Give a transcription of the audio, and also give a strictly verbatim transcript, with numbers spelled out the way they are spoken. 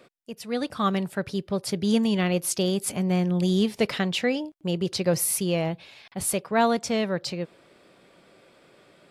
It's really common for people to be in the United States and then leave the country, maybe to go see a, a sick relative or to